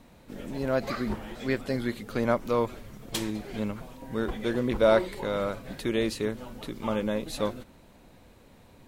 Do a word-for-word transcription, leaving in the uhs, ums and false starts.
You know, I think we we have things we could clean up, though. We, you know, we're they're going to be back uh, in two days here, two, Monday night, so.